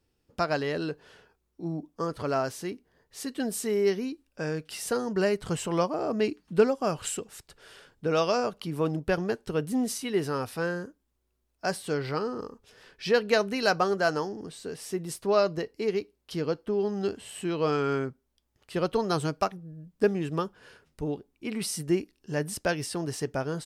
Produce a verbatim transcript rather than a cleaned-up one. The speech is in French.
parallèles ou entrelacées. C'est une série euh, qui semble être sur l'horreur, mais de l'horreur soft. De l'horreur qui va nous permettre d'initier les enfants à ce genre. J'ai regardé la bande-annonce. C'est l'histoire d'Eric qui retourne sur un, qui retourne dans un parc d'amusement pour élucider la disparition de ses parents